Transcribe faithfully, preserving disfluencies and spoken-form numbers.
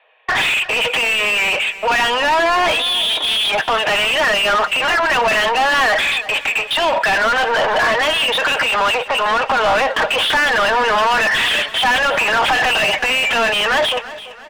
este, guarangada y, y espontaneidad, digamos, que no es una guarangada este, que choca, ¿no? A nadie, yo creo que le molesta el humor cordobés porque es sano, es un humor sano que no falta el respeto ni demás.